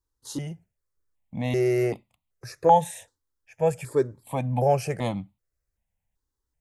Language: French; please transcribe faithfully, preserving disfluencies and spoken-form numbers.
Si, mais je pense, je pense qu'il faut être, faut être branché quand même.